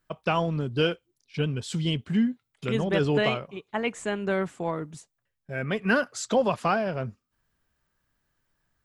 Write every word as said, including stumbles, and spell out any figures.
Uptown de, je ne me souviens plus le Chris nom Bertin des auteurs. Et Alexander Forbes. Euh, maintenant, ce qu'on va faire,